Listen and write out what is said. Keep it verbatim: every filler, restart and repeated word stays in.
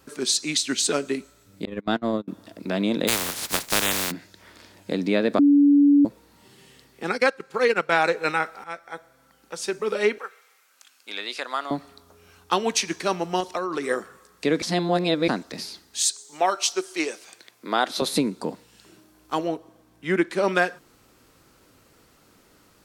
This Easter Sunday. Y el hermano Daniel va a estar en el día de Pascua. And I got to praying about it, and I, I, I said, Brother Abraham, y le dije, hermano, I want you to come a month earlier. Quiero que seamos en el antes. March the fifth. Marzo cinco. I want you to come that